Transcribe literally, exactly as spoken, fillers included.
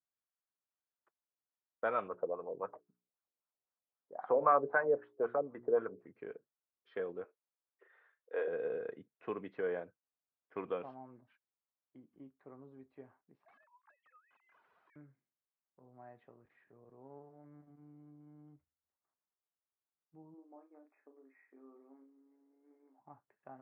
Ben anlatamadım ama. Ya. Son abi sen yap istiyorsan bitirelim çünkü şey oluyor. Ee, ilk tur bitiyor yani. Tur dönsün. Tamamdır. İlk, ilk turumuz bitiyor. Bulmaya çalışıyorum. Bulmaya çalışıyorum. Ah bir tane